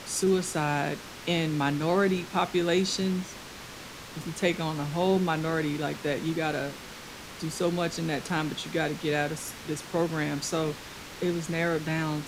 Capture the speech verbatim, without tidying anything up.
suicide in minority populations. If you take on a whole minority like that, you gotta do so much in that time, but you gotta get out of this program. So it was narrowed down